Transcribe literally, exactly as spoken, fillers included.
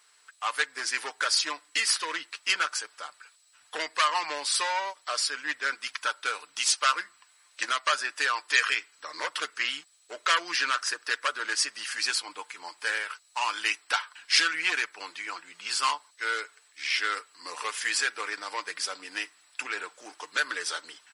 avec des évocations historiques inacceptables, comparant mon sort à celui d'un dictateur disparu qui n'a pas été enterré dans notre pays, au cas où je n'acceptais pas de laisser diffuser son documentaire en l'état. Je lui ai répondu en lui disant que je me refusais dorénavant d'examiner tous les recours que même les amis